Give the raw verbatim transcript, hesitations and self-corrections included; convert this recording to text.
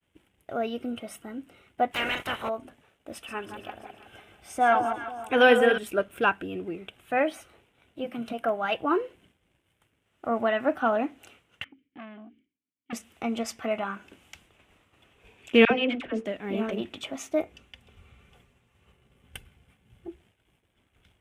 well, you can twist them, but they're meant to hold the strands together. So, otherwise they'll just look floppy and weird. First, you can take a white one, or whatever color, and just put it on. You don't need to twist it or anything. You don't need to twist it.